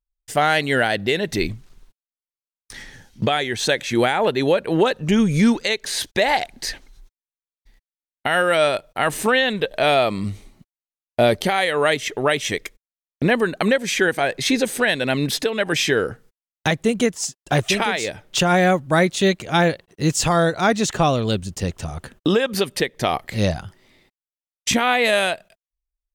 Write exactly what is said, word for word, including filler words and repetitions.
define your identity by your sexuality, what what do you expect? Our uh, our friend um, uh, Kaya Reichik, I'm never I'm never sure if I she's a friend, and I'm still never sure. I think it's I think Chaya. it's Chaya Reichik. I it's hard. I just call her Libs of TikTok. Libs of TikTok. Yeah. Chaya